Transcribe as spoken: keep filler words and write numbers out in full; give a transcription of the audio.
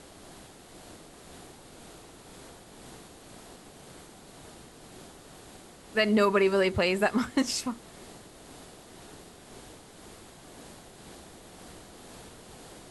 That nobody really plays that much.